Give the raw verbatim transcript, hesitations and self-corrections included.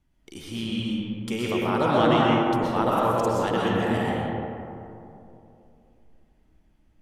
He gave a lot of money to a lot of folks that might have been mad.